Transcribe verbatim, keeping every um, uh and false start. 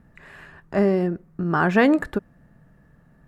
marzeń, które